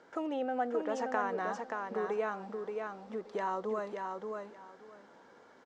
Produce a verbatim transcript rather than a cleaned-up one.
พรุ่งนี้มันวันหยุดราชการนะดูหรือยังดูหรือยังหยุดยาวด้วยยาวด้วย